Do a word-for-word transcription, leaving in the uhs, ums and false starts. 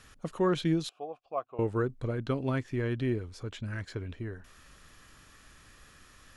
Of course, he is full of pluck over it, but I don't like the idea of such an accident here.